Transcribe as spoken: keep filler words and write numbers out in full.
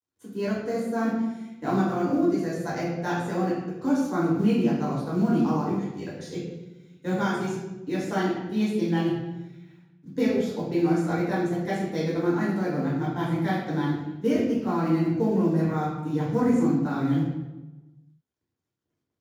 tiedotteessaan ja Oman Talon uutisessa, että se on kasvanut mediatalosta monialayhtiöksi, joka on siis jossain viestinnän perusopinnoissa oli tämmöisiä käsitteitä, joita mä oon aina toivonut, että mä pääsen käyttämään. Vertikaalinen konglomeraatti ja horisontaalinen